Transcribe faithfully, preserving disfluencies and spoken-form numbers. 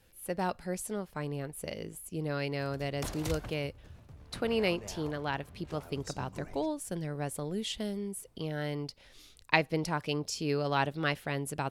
It's about personal finances. You know, I know that as we look at twenty nineteen, a lot of people think about their goals and their resolutions. And I've been talking to a lot of my friends about